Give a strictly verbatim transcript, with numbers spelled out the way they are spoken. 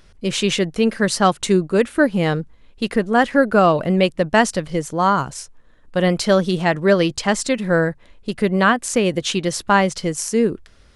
If she should think herself too good for him, he could let her go and make the best of his loss. But until he had really tested her, he could not say that she despised his suit.